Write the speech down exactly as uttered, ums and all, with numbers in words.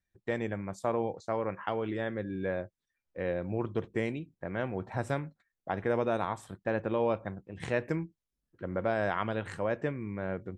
التاني لما ثورو ثورون حاول يعمل آه، موردور تاني، تمام، واتهزم. بعد كده بدأ العصر الثالث اللي هو كان الخاتم، لما بقى عمل الخواتم آه،